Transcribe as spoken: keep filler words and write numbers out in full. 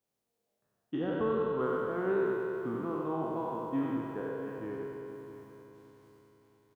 It happens when parents do not know how to deal with that behavior.